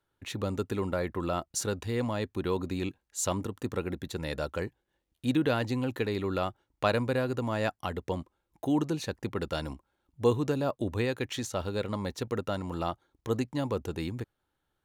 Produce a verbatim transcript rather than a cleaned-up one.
കക്ഷിബന്ധത്തിലുണ്ടായിട്ടുള്ള ശ്രദ്ധേയമായ പുരോഗതിയിൽ സംതൃപ്തി പ്രകടിപ്പിച്ച നേതാക്കൾ, ഇരുരാജ്യങ്ങൾക്കിടയിലുള്ള പരമ്പരാഗതമായ അടുപ്പം കൂടുതൽ ശക്തിപ്പെടുത്താനും ബഹുതല ഉഭയകക്ഷി സഹകരണം മെച്ചപ്പെടുത്താനുമുള്ള പ്രതിജ്ഞാബദ്ധതയും വ്യക്തമാക്കി.